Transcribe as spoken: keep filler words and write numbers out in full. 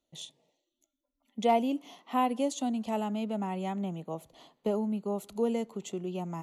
جلیل هرگز چون این کلمه‌ای به مریم نمی گفت. به او می گفت گل کوچولوی من.